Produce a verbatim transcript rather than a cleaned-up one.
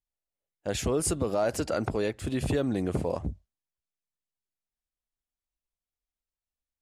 Herr Schulze bereitet ein Projekt für die Firmlinge vor.